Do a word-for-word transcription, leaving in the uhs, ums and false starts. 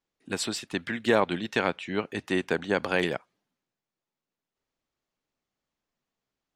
La Société bulgare de littérature était établie à Brăila.